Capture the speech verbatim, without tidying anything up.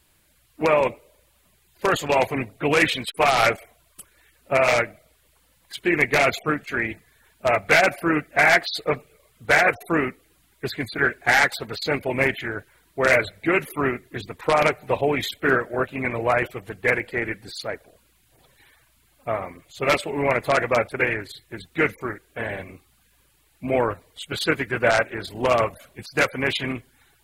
Well, first of all, from Galatians five, uh, speaking of God's fruit tree, uh, bad fruit acts of bad fruit is considered acts of a sinful nature, whereas good fruit is the product of the Holy Spirit working in the life of the dedicated disciple. Um, so that's what we want to talk about today is, is good fruit, and more specific to that is love. Its definition